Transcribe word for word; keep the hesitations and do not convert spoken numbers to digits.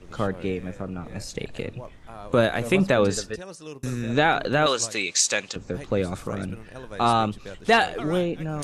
card game, if I'm not mistaken. But I think that was that that was the extent of their playoff run. Um, that wait no.